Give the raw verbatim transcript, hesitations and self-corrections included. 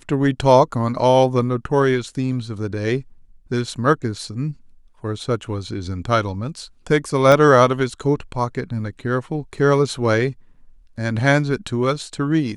After we talk on all the notorious themes of the day, this Murchison, for such was his entitlements, takes a letter out of his coat pocket in a careful, careless way, and hands it to us to read.